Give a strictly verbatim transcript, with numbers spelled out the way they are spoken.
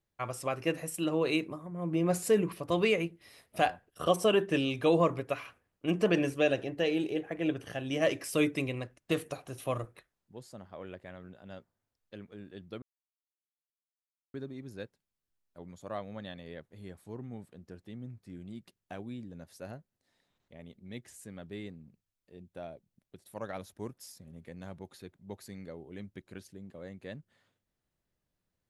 آه، بس بعد كده تحس اللي هو ايه، ما هم بيمثلوا فطبيعي، اه. فخسرت الجوهر بتاعها. انت بالنسبه لك انت ايه ايه الحاجه اللي بتخليها اكسايتنج انك تفتح تتفرج؟ بص انا هقول لك، انا انا الدبليو دبليو اي بالذات، او المصارعه عموما، يعني هي هي فورم اوف انترتينمنت يونيك قوي لنفسها. يعني ميكس ما بين انت بتتفرج على سبورتس، يعني كانها بوكس بوكسنج او اولمبيك ريسلينج او ايا كان،